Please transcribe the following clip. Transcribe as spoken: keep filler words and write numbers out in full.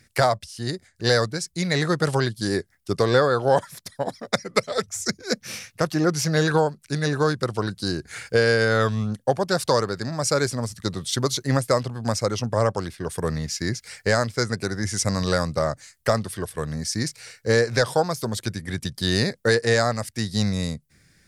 κάποιοι λέοντες είναι λίγο υπερβολικοί. Και το λέω εγώ αυτό, εντάξει. Κάποιοι λέοντες είναι λίγο, είναι λίγο υπερβολικοί. Ε, οπότε αυτό, ρε παιδί μου, μας αρέσει να είμαστε το κέντρο του σύμπαντος. Είμαστε άνθρωποι που μας αρέσουν πάρα πολύ φιλοφρονήσεις. Εάν θες να κερδίσεις έναν λέοντα, κάνε του φιλοφρονήσεις. Ε, δεχόμαστε όμως και την κριτική, ε, εάν αυτή γίνει